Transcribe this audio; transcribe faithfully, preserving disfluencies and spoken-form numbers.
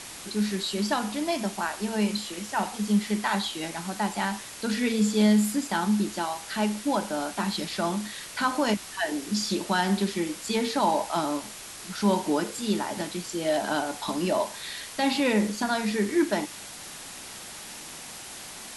就是学校之内的话，因为学校毕竟是大学，然后大家都是一些思想比较开阔的大学生，他会很喜欢就是接受呃，说国际来的这些呃朋友，但是相当于是日本